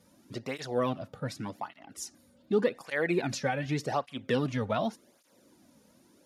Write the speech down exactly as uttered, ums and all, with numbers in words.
In today's world of personal finance, you'll get clarity on strategies to help you build your wealth